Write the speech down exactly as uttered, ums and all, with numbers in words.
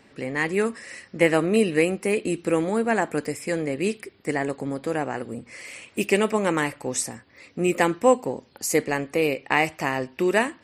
plenario de dos mil veinte y promueva la protección de Vic de la locomotora Baldwin y que no ponga más excusas, ni tampoco se plantee a estas alturas